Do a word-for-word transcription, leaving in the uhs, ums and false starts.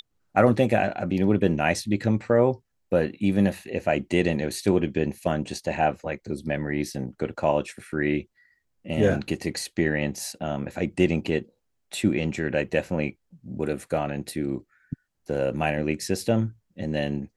I don't think I, I mean, it would have been nice to become pro, but even if if I didn't, it still would have been fun just to have like those memories and go to college for free Yeah. and get to experience. Um, if I didn't get too injured, I definitely would have gone into the minor league system and then